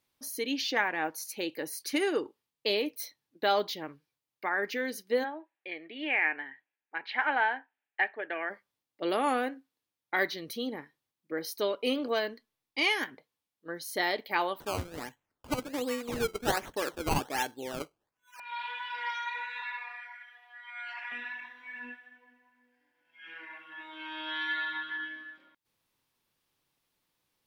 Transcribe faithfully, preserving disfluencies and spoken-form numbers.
city shoutouts take us to eight, Belgium, Bargersville, Indiana, Machala, Ecuador, Boulogne, Argentina, Bristol, England, and Merced, California. Definitely needed the passport for that bad boy.